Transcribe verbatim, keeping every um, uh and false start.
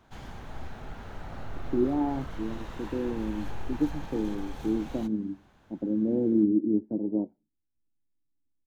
actividades, digamos, que te, ¿qué cosas te, te gustan aprender y, y desarrollar?